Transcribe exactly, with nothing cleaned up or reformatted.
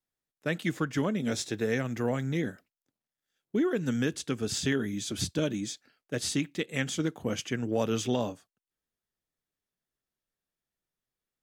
Thank you for joining us today on Drawing Near. We are in the midst of a series of studies that seek to answer the question, what is love?